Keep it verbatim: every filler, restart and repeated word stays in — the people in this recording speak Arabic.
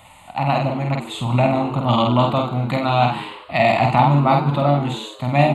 أنا أقدم منك في الشغلانة، ممكن أغلطك، ممكن أ- آه، أتعامل معاك بطريقة مش تمام.